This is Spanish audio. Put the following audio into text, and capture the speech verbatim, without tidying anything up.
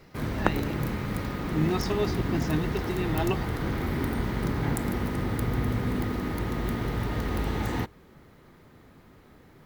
Y no solo sus pensamientos tienen malos.